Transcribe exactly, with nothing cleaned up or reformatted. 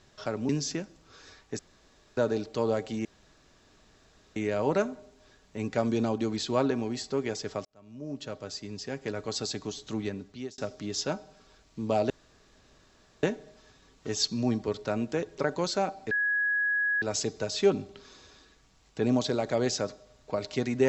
Mucha está del todo aquí y ahora. En cambio, en audiovisual hemos visto que hace falta mucha paciencia, que la cosa se construye pieza a pieza, ¿vale? Es muy importante. Otra cosa es la aceptación. Tenemos en la cabeza cualquier idea